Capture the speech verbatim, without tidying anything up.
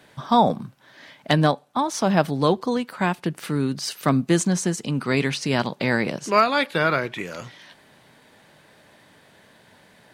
home. And they'll also have locally crafted foods from businesses in greater Seattle areas. Well, I like that idea.